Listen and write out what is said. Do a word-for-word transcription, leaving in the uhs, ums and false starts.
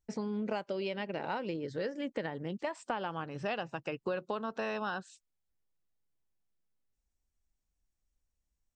Es un rato bien agradable y eso es literalmente hasta el amanecer, hasta que el cuerpo no te dé más.